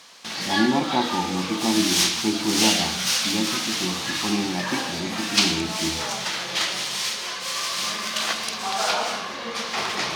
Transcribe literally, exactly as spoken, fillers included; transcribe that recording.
Danimarkako musikagile ospetsuena da, idatzizko sinfoniengatik bereziki merezi.